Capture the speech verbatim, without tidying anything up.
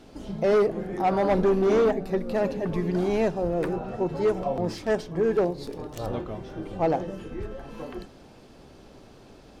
Et à un moment donné, il y a quelqu'un qui a dû venir euh, pour dire on cherche deux danseuses. Ah, d'accord. Voilà.